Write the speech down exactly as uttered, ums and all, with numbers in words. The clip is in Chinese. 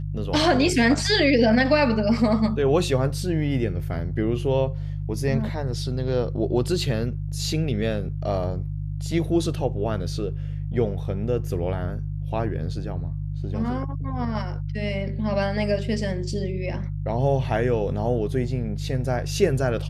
那种哦，你喜欢治愈的，那怪不得。对，我喜欢治愈一点的番，比如说我之前看的是那个，我我之前心里面呃几乎是 top one 的是永恒的紫罗兰花园，是叫吗？是叫这个。啊，对，好吧，那个确实很治愈啊。然后还有，然后我最近现在现在的